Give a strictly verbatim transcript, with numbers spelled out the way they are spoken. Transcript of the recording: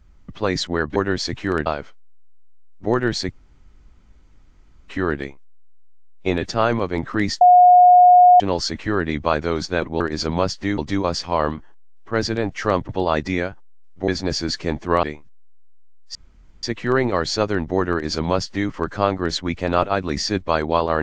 Place where border security. Border security. In a time of increased national security by those that war is a must-do will do us harm, President Trump bull idea, businesses can thrive. Securing our southern border is a must-do for Congress. We cannot idly sit by while our